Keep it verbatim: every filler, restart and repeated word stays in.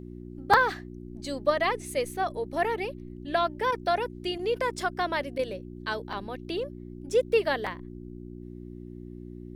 ବାଃ, ଯୁବରାଜ ଶେଷ ଓଭରରେ ଲଗାତର ତିନିଟା ଛକା ମାରିଦେଲେ ଆଉ ଆମ ଟିମ୍ ଜିତିଗଲା ।